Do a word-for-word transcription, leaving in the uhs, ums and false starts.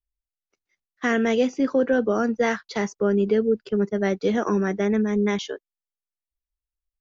خرمگسی خود را به آن زخم چسبانیده بود که متوجه آمدن من نشد.